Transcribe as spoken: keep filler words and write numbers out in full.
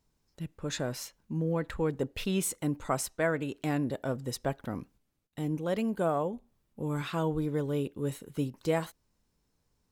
that push us more toward the peace and prosperity end of the spectrum. And letting go, or how we relate with the death